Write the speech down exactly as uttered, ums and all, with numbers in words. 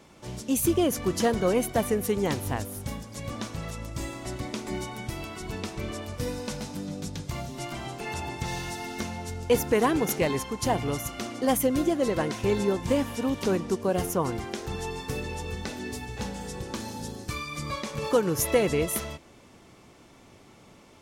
Y sigue escuchando estas enseñanzas. Esperamos que al escucharlos, la semilla del Evangelio dé fruto en tu corazón. Con ustedes,